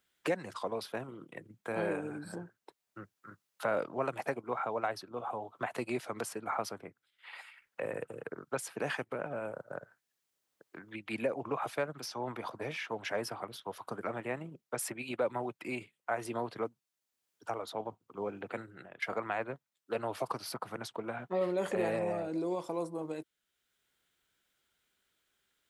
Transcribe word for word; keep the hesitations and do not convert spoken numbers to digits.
جنِّت خلاص فاهم، أنت أيوه بالضبط. إمم، إمم، ف ولا محتاج اللوحة ولا عايز اللوحة، هو محتاج يفهم بس إيه اللي حصل يعني. آآ، بس في الآخر بقى بي بيلاقوا اللوحة فعلًا، بس هو ما بياخدهاش، هو مش عايزها خلاص، هو فقد الأمل يعني، بس بييجي بقى يموّت إيه، عايز يموّت الواد بتاع العصابة، اللي هو اللي كان شغال معاه ده، لأن هو فقد الثقة في الناس كلّها. أيوه من الآخر يعني هو آآ اللي هو خلاص بقى بقت